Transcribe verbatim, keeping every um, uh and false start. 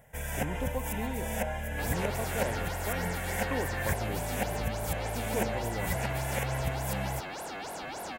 Круто поклеил. Мне попалось. Тоже поклеил.